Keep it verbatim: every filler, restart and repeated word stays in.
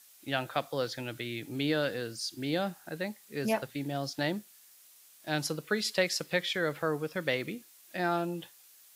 young couple is going to be Mia is Mia, I think, is yep. the female's name. And so the priest takes a picture of her with her baby, and